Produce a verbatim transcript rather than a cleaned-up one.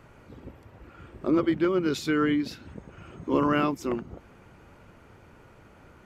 I'm going to be doing this series, going around some